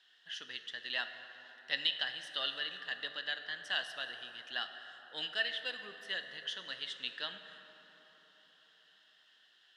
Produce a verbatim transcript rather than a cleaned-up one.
शुभेच्छा दिल्या. त्यांनी काही स्टॉलवरील खाद्यपदार्थांचा आस्वादही घेतला. ओंकारेश्वर ग्रुपचे अध्यक्ष महेश निकम